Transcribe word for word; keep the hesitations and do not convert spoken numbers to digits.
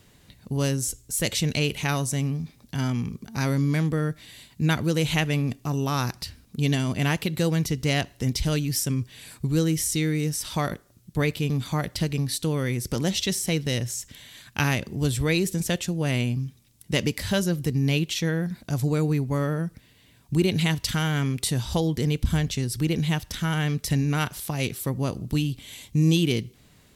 was Section eight housing. Um, I remember not really having a lot, you know, and I could go into depth and tell you some really serious, heartbreaking, heart-tugging stories. But let's just say this. I was raised in such a way that because of the nature of where we were, we didn't have time to hold any punches. We didn't have time to not fight for what we needed.